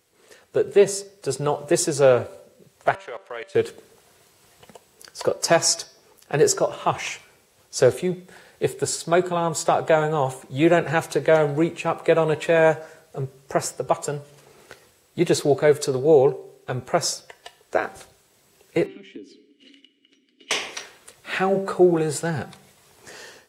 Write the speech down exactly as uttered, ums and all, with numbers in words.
But this does not, this is a battery operated, it's got test and it's got hush. So if you, if the smoke alarms start going off, you don't have to go and reach up, get on a chair and press the button. You just walk over to the wall and press that. It hushes. How cool is that?